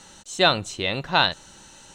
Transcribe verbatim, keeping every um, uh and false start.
向前看